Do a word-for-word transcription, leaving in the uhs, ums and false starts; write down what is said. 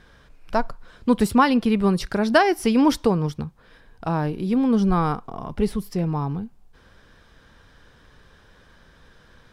Так? Ну, то есть маленький ребёночек рождается, ему что нужно? А, ему нужно присутствие мамы.